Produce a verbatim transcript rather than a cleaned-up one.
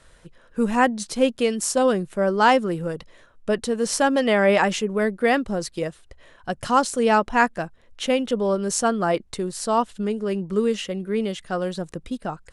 who had to take in sewing for a livelihood, but to the seminary I should wear Grandpa's gift, a costly alpaca, changeable in the sunlight to soft mingling bluish and greenish colors of the peacock.